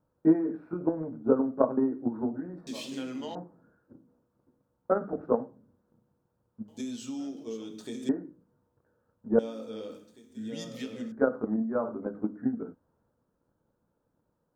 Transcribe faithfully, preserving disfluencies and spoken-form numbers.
Et ce dont nous allons parler aujourd'hui, c'est finalement un pour cent des eaux euh, traitées. Il y a euh, huit virgule quatre milliards de mètres cubes